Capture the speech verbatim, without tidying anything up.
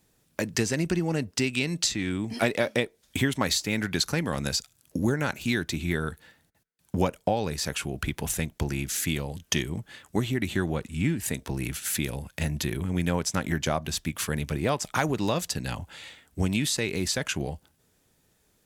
Uh, does anybody want to dig into? I, I, I, here's my standard disclaimer on this: we're not here to hear what all asexual people think, believe, feel, do. We're here to hear what you think, believe, feel, and do. And we know it's not your job to speak for anybody else. I would love to know, when you say asexual,